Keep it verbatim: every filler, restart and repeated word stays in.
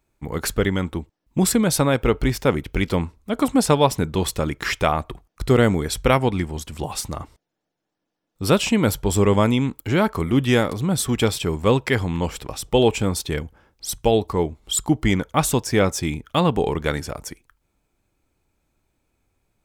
experimentu, musíme sa najprv pristaviť pri tom, ako sme sa vlastne dostali k štátu, ktorému je spravodlivosť vlastná. Začneme s pozorovaním, že ako ľudia sme súčasťou veľkého množstva spoločenstiev, spolkov, skupín, asociácií alebo organizácií.